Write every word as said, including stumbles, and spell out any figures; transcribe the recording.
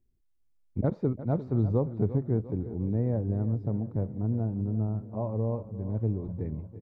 نفس نفس بالظبط فكرة الأمنية، اللي أنا مثلا ممكن أتمنى إن أنا أقرأ دماغ اللي قدامي.